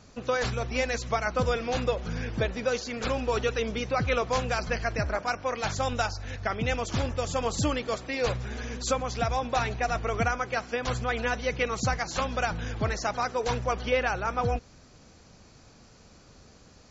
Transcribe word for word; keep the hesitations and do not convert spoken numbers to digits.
Es lo tienes para todo el mundo, perdido y sin rumbo. Yo te invito a que lo pongas, déjate atrapar por las ondas. Caminemos juntos, somos únicos, tío. Somos la bomba, en cada programa que hacemos no hay nadie que nos haga sombra. Pones a Paco o a un cualquiera, Lama o a un...